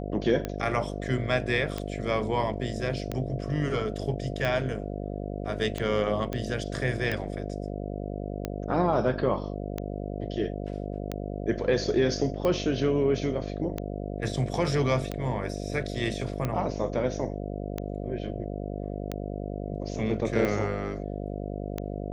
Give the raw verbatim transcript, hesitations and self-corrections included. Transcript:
Ok. Alors que Madère, tu vas avoir un paysage beaucoup plus euh, tropical, avec euh, un paysage très vert en fait. Ah, d'accord. Ok. Et, et elles sont proches géo géographiquement? Elles sont proches géographiquement, ouais. C'est ça qui est surprenant. Ah, c'est intéressant. Oui, j'avoue. Ça peut être intéressant. Euh...